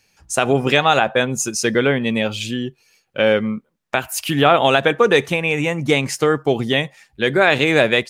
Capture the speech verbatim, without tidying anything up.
Ça vaut vraiment la peine. Ce, ce gars-là a une énergie euh, particulière. On l'appelle pas de Canadian Gangster pour rien. Le gars arrive avec